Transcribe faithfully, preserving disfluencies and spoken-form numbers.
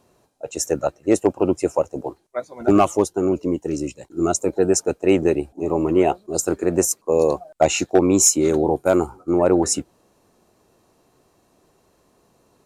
aceste date. Este o producție foarte bună. Cum a fost în ultimii treizeci de ani. Dumneavoastră credeți că traderii din România, dumneavoastră credeți că ca și Comisie Europeană nu are o situație